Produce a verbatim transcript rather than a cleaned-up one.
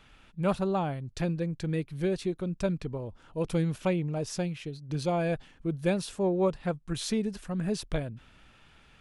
not a line tending to make virtue contemptible or to inflame licentious desire would thenceforward have proceeded from his pen.